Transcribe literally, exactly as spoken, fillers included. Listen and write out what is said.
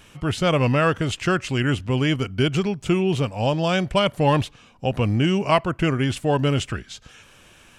one percent of America's church leaders believe that digital tools and online platforms open new opportunities for ministries.